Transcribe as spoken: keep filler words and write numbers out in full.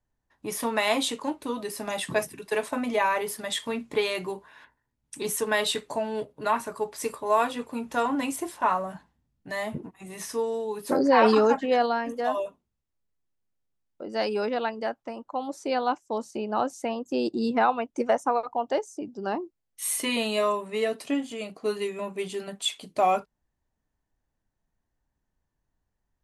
Isso mexe com tudo, isso mexe com a estrutura familiar, isso mexe com o emprego, isso mexe com, nossa, com o psicológico, então nem se fala, né? Mas isso, isso Pois é, acaba e com a hoje vida da ela ainda, pessoa. pois é, e hoje ela ainda tem como se ela fosse inocente e realmente tivesse algo acontecido, né? Sim, eu vi outro dia, inclusive, um vídeo no TikTok